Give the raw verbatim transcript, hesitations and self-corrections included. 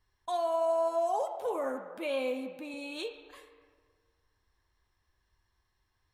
Oh, poor baby.